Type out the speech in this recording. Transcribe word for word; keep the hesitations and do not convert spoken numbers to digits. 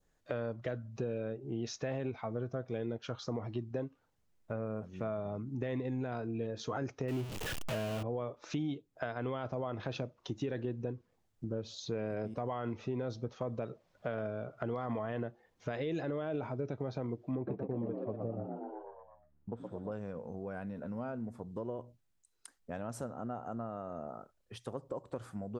بجد يستاهل حضرتك لانك شخص طموح جدا. فده ينقلنا لسؤال تاني. هو في انواع طبعا خشب كتيره جدا، بس طبعا في ناس بتفضل انواع معينه، فايه الانواع اللي حضرتك مثلا ممكن تكون بتفضلها؟ بص والله هو يعني الانواع المفضله، يعني مثلا انا انا اشتغلت اكتر في موضوع